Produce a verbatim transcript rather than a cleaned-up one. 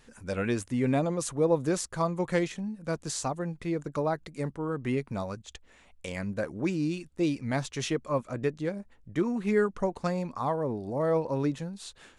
that it is the unanimous will of this convocation that the sovereignty of the Galactic Emperor be acknowledged, and that we, the Mastership of Aditya, do here proclaim our loyal allegiance